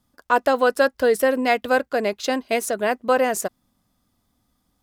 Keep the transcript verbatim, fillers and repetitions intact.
आतां वचत थंयसर नॅटवर्क कनेक्शन हें सगळ्यांत बरें आसा.